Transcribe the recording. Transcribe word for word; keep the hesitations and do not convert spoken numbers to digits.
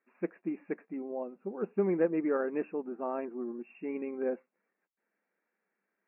sixty sixty-one. So we're assuming that maybe our initial designs, we were machining this